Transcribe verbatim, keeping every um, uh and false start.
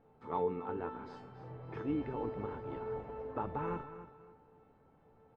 Frauen aller Rassen, Krieger und Magier, Barbaren